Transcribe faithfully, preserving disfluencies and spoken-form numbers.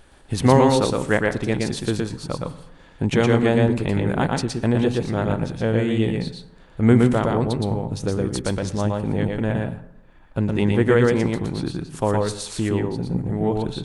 His moral self reacted against his physical self, and Joam again became the active, energetic man of his early years, and moved about once more as though he had spent his life in the open air, under the invigorating influences of forests, fields, and waters.